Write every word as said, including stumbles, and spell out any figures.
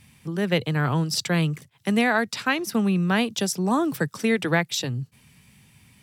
live it in our own strength, and there are times when we might just long for clear direction.